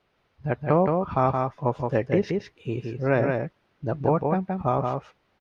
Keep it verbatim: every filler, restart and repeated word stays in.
The top half of the disc is red, the bottom half